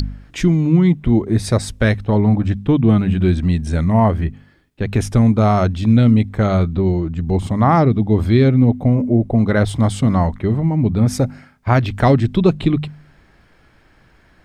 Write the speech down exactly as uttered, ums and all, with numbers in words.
Tinha muito esse aspecto ao longo de todo o ano de dois mil e dezenove, que é a questão da dinâmica do, de Bolsonaro, do governo com o Congresso Nacional, que houve uma mudança radical de tudo aquilo que